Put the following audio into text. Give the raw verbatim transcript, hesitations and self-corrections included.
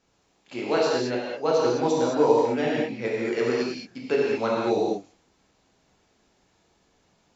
Okay, what's the what's the most number of durian have you ever eat, eaten in one go?